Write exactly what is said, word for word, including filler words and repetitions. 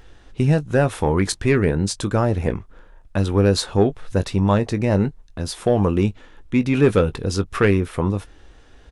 He had therefore experience to guide him, as well as hope that he might again, as formerly, be delivered as a prey from the